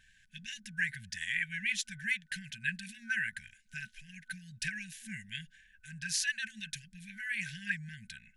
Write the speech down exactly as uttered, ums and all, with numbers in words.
About the break of day, we reached the great continent of America, that part called terra firma, and descended on the top of a very high mountain.